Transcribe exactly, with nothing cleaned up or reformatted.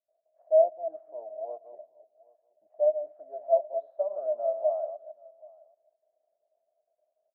Thank you for working. Thank you for your help with Summer in our lives.